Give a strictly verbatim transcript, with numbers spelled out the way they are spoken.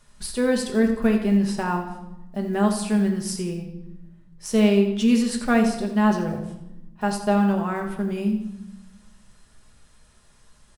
Stirrest earthquake in the south, and maelstrom in the sea. Say, Jesus Christ of Nazareth, hast thou no arm for me?